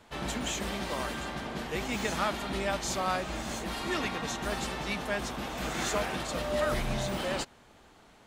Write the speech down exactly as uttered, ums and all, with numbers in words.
Two shooting guards. They can get hot from the outside. It's really going to stretch the defense and result in some very easy baskets.